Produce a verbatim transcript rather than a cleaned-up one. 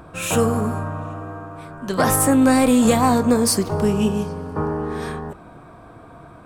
Шу два сценария одной судьбы.